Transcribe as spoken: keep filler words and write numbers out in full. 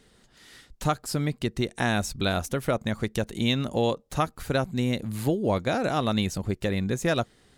Tack så mycket till Assblaster för att ni har skickat in, och tack för att ni vågar, alla ni som skickar in. Det är så jävla